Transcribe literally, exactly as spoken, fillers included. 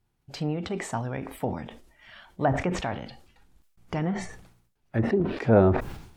Continue to accelerate forward. Let's get started. Dennis? I think uh,